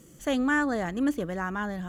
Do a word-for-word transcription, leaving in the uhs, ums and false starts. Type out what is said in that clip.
เซ็งมากเลยอ่ะนี่มันเสียเวลามากเลยค่ะ